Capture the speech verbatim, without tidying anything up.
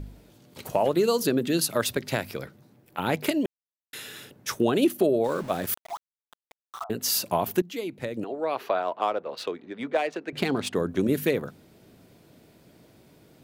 The quality of those images are spectacular. I can make twenty-four by off the JPEG, no RAW file, out of those. So you guys at the camera store, do me a favor.